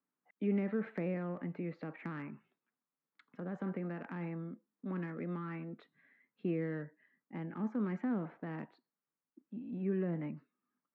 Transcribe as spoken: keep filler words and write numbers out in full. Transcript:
you never fail until you stop trying. So that's something that I want to remind here, and also myself, that you're learning.